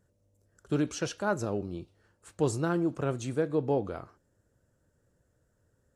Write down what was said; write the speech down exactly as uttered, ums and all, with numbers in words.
który przeszkadzał mi w poznaniu prawdziwego Boga.